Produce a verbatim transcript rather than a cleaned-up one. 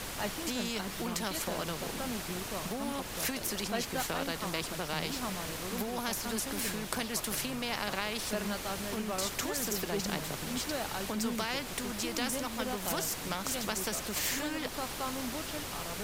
die Unterforderung? Wo fühlst du dich nicht gefördert? In welchem Bereich? Wo hast du das Gefühl, könntest du viel mehr erreichen und tust es vielleicht einfach nicht? Und sobald du dir das nochmal bewusst machst, was das Gefühl